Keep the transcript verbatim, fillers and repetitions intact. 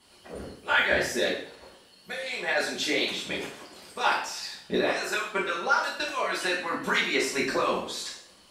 Like I said, fame hasn't changed me, but it has opened a lot of doors that were previously closed.